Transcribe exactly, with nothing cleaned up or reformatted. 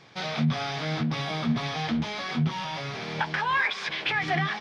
Of course! Here's an